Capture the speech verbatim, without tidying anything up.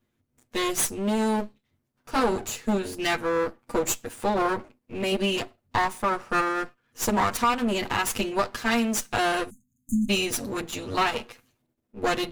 this new coach who's never coached before, maybe offer her some autonomy in asking what kinds of duties would you like? What did